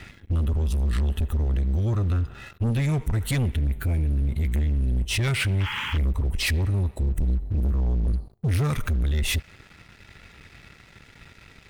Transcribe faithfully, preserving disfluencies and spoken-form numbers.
над розово-желтой кровлей города, над ее опрокинутыми каменными и глиняными чашами и вокруг черного купола гроба. Жарко блещет